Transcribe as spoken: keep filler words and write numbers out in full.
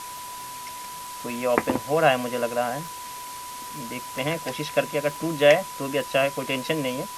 तो ये ओपन हो रहा है मुझे लग रहा है, देखते हैं कोशिश करके, अगर टूट जाए तो भी अच्छा है, कोई टेंशन नहीं है।